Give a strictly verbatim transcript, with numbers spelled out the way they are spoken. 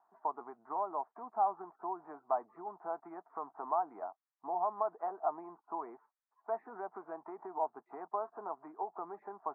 for the withdrawal of two thousand soldiers by June thirtieth from Somalia, Mohammed El Amin Soif, Special Representative of the Chairperson of the O Commission for